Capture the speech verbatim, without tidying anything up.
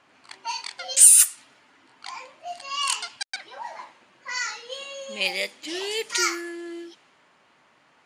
मेरा टूटू